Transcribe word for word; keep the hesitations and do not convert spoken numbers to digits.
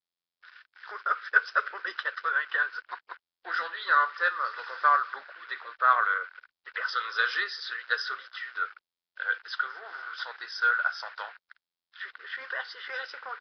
On a fait ça pour mes quatre-vingt-quinze ans. Aujourd'hui, il y a un thème dont on parle beaucoup dès qu'on parle des personnes âgées, c'est celui de la solitude. Euh, est-ce que vous, vous vous sentez seul à cent ans? Je suis, je suis, je suis assez content.